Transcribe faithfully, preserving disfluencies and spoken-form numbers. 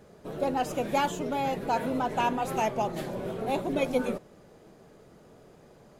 Και να σχεδιάσουμε τα βήματά μας τα επόμενα. Έχουμε και την